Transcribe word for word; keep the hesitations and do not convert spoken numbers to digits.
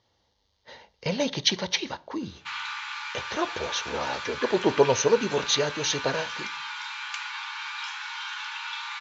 E lei che ci faceva qui? È troppo a suo agio. Dopotutto non sono divorziati o separati?